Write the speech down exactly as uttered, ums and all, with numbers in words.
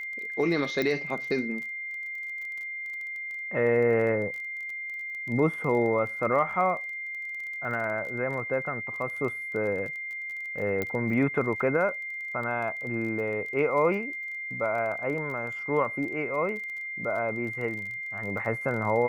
قول لي مشاريع تحفزني. آه، بص هو الصراحة انا زي ما قلت لك انا تخصص آه، آه، كمبيوتر وكده. فانا ال إيه آي بقى اي مشروع فيه إيه آي بقى بيذهلني، يعني بحس ان هو